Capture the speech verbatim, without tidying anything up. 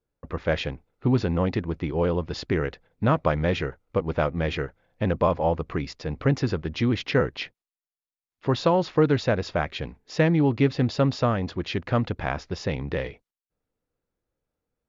profession, who was anointed with the oil of the Spirit, not by measure, but without measure, and above all the priests and princes of the Jewish church. For Saul's further satisfaction, Samuel gives him some signs which should come to pass the same day.